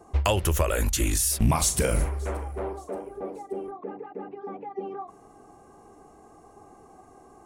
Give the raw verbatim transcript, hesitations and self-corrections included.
Autofalentis Master.